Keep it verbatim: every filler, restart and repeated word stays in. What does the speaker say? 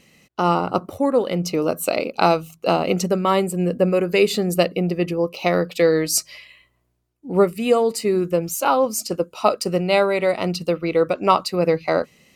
uh, a portal into, let's say, of uh, into the minds and the, the motivations that individual characters reveal to themselves, to the po- to the narrator, and to the reader, but not to other characters.